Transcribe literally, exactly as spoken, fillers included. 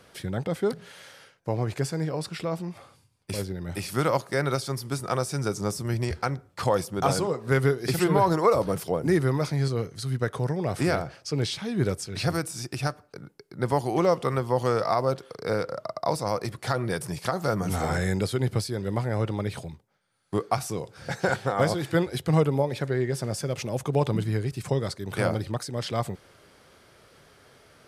Vielen Dank dafür. Warum habe ich gestern nicht ausgeschlafen? Weiß ich, ich nicht mehr. Ich würde auch gerne, dass wir uns ein bisschen anders hinsetzen, dass du mich nicht ankeust mit Ach so, wir, wir, ich, ich will morgen in Urlaub, mein Freund. Nee, wir machen hier so, so wie bei Corona. Ja. So eine Scheibe dazwischen. Ich habe jetzt, ich habe eine Woche Urlaub, dann eine Woche Arbeit äh, außer Haus. Ich kann jetzt nicht krank werden, mein Freund. Nein, das wird nicht passieren. Wir machen ja heute mal nicht rum. Ach so. Weißt du, ich bin, ich bin heute Morgen, ich habe ja hier gestern das Setup schon aufgebaut, damit wir hier richtig Vollgas geben können, ja. damit ich maximal schlafen.